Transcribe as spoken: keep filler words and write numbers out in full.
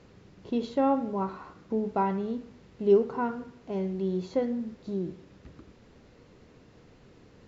Kishore Mahbubani Liu Kang and Lee Seng Gee